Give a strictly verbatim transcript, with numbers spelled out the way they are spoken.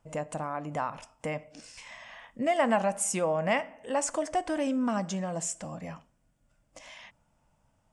teatrali d'arte. Nella narrazione, l'ascoltatore immagina la storia.